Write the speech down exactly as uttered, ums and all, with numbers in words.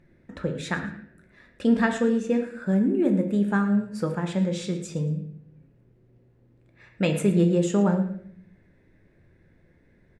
腿上，听他说一些很远的地方所发生的事情。每次爷爷说完